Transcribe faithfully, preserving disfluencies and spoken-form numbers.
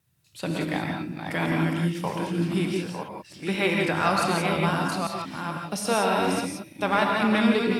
som jo gerne gør, når man lige får det sådan helt behageligt og afslappet og meget. Og så der var en mellemliggende